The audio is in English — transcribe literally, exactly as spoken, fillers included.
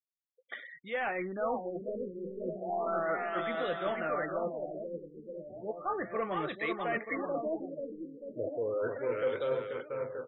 Yeah, you know, uh, for people that don't know, I guess, we'll probably put them on the stateside field.